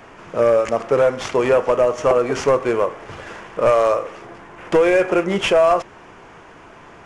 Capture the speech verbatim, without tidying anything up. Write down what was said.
na kterém stojí a padá celá legislativa. To je první část.